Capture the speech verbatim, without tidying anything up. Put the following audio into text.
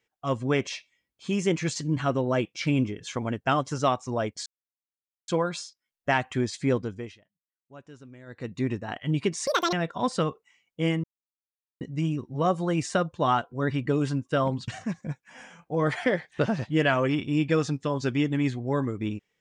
of which he's interested in how the light changes from when it bounces off the light source back to his field of vision. What does America do to that? And you can see that dynamic also in the lovely subplot where he goes and films, or, you know, he, he goes and films a Vietnamese war movie